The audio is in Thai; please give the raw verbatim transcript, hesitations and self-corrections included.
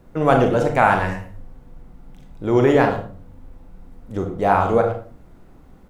เป็นวันหยุดราชการนะรู้หรือยังหยุดยาวด้วย